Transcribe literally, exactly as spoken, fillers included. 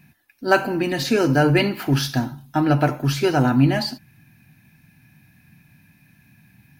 La combinació del vent fusta amb la percussió de làmines